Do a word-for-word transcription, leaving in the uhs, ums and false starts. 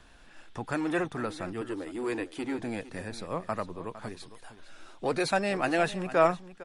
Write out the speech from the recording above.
북한 문제를 둘러싼 요즘의 유엔의 기류 등에 대해서 알아보도록 하겠습니다. 오대사님 안녕하십니까?